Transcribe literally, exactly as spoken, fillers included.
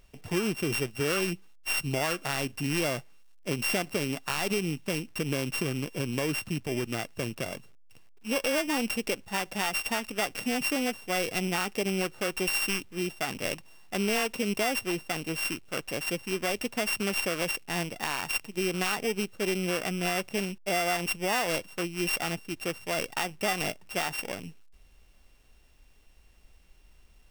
proof is a very smart idea and something I didn't think to mention and most people would not think of. The Airline Ticket Podcast talked about canceling a flight and not getting your purchase seat refunded. American does refund your seat purchase if you write to customer service and ask. The amount will be put in your American Airlines wallet for use on a future flight. I've done it, Jocelyn.